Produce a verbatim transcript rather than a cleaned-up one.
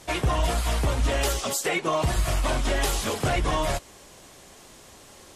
I'm stable, oh yeah, no label.